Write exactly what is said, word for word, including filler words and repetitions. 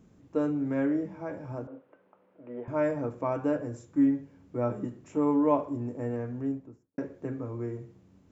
Then Mary hid her behind her father and screamed while he threw rocks in an attempt to scare them away